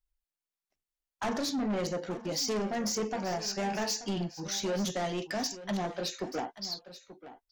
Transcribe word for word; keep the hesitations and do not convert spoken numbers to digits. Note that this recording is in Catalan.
Altres maneres d'apropiació van ser per les guerres i incursions bèl·liques en altres poblats.